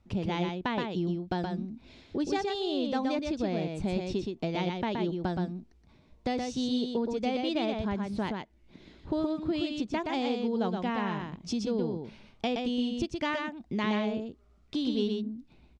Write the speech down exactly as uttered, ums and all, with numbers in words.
起来拜油饭。为什么农历七月初七会来拜油饭？就是有一个美丽的传说，分开一档的牛郎家之女会伫即天来见面。